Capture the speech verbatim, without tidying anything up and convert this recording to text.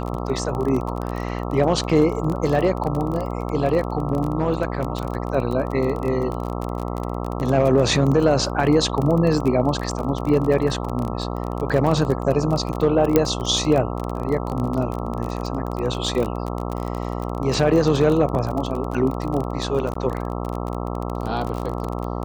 punto de vista jurídico. Digamos que el área común, el área común no es la que vamos a afectar. La, eh, eh, en la evaluación de las áreas comunes, digamos que estamos bien de áreas comunes. Lo que vamos a afectar es más que todo el área social, el área comunal, donde se hacen actividades sociales. Y esa área social la pasamos al, al último piso de la torre. Ah, perfecto.